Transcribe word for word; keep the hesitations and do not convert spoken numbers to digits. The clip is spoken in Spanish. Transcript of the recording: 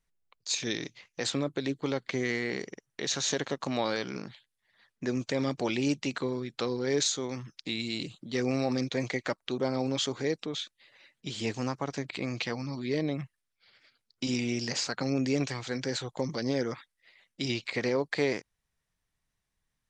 Sí, es una película que es acerca como del, de un tema político y todo eso, y llega un momento en que capturan a unos sujetos y llega una parte que- en que a uno vienen y le sacan un diente enfrente de sus compañeros. Y creo que